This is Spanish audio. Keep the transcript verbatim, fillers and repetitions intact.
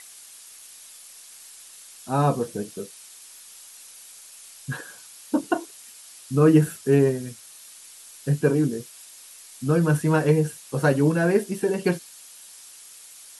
Ah, perfecto. No, y es, eh, es terrible. No, y más encima es, o sea, yo una vez hice el ejercicio